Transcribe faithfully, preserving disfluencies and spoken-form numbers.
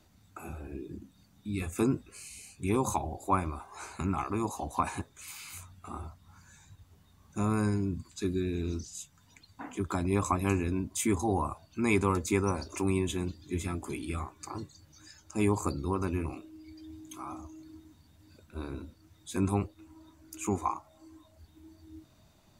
呃，也分，也有好坏嘛，哪儿都有好坏啊。咱们这个就感觉好像人去后啊，那段阶段中阴身就像鬼一样，他他有很多的这种啊，嗯、呃，神通术法。